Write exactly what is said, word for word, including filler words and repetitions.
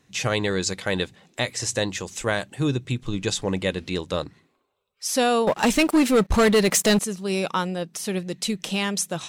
China as a kind of existential threat? Who are the people who just want to get a deal done? So I think we've reported extensively on the sort of the two camps, the